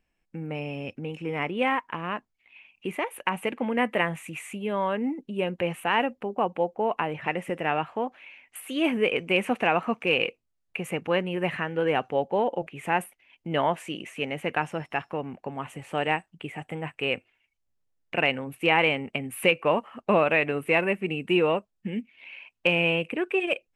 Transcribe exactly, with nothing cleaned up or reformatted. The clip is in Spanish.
Me me inclinaría a, quizás, hacer como una transición y empezar poco a poco a dejar ese trabajo. Si es de de esos trabajos que que se pueden ir dejando de a poco, o quizás no, si si en ese caso estás com como asesora y quizás tengas que renunciar en en seco o renunciar definitivo, ¿m? Eh, creo que